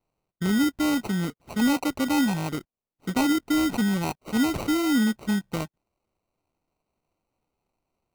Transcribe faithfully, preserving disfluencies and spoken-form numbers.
右ページにその言葉がある。左ページにはそのシーンについて